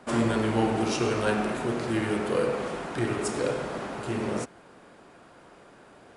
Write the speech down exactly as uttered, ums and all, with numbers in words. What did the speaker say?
I na nivou države najprihvatljivije, to je Pirotska gimnazija.